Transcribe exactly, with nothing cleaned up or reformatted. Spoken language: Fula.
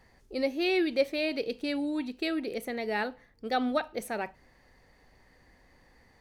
ina heewi defeede e kewuuji kewɗi e Sénégal ngam waɗde sarak.